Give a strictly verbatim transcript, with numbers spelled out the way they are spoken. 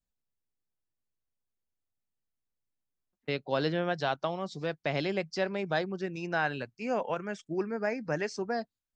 College में मैं जाता हूँ ना सुबह, पहले लेक्चर में ही भाई मुझे नींद आने लगती है। और मैं स्कूल में भाई भले सुबह